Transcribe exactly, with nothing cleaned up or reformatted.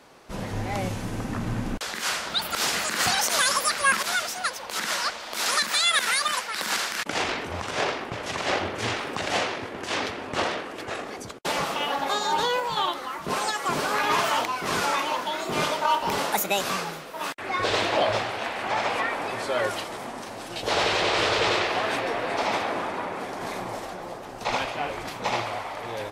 What's the date? Sorry.